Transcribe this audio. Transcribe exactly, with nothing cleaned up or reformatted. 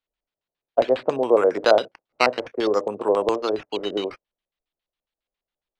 Aquesta modularitat fa que escriure controladors de dispositius.